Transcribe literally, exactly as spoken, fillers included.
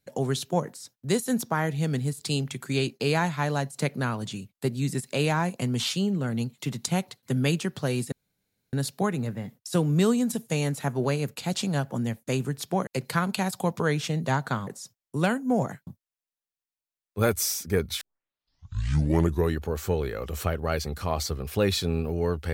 over sports. This inspired him and his team to create A I Highlights technology that uses A I and machine learning to detect the major plays in a sporting event, so millions of fans have a way of catching up on their favorite sport at Comcast Corporation dot com. Learn more. Let's get... You want to grow your portfolio to fight rising costs of inflation or pay